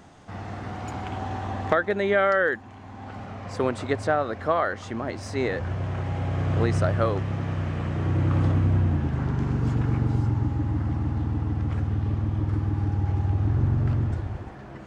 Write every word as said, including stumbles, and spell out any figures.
Park in the yard. So when she gets out of the car, she might see it. At least I hope.